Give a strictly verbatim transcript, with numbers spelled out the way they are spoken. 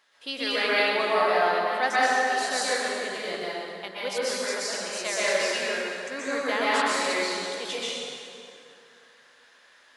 Peter rang the doorbell, presently the servant opened it, and whispering something in Sarah's ear, drew her downstairs into the kitchen.